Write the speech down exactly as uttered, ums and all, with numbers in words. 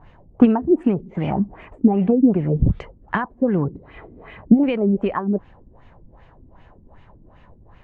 Die machen es nicht schwer. Das ist mein Gegengewicht. Absolut. Wenn wir nämlich die Arme